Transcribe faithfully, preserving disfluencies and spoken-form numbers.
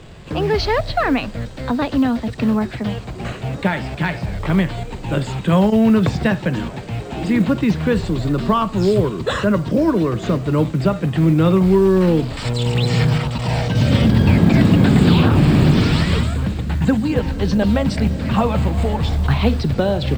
English and charming. I'll let you know if that's gonna work for me. Guys, guys, come here. The Stone of Stefano. So you put these crystals in the proper order, then a portal or something opens up into another world. The wheel is an immensely powerful force. I hate to burst your